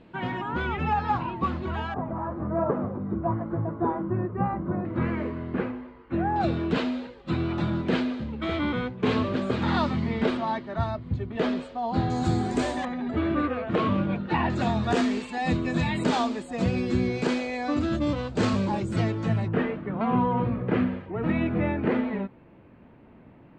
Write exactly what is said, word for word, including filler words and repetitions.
To be on his phone. That don't matter, he said, cause it's all the same. I said, can I take you home where we can be?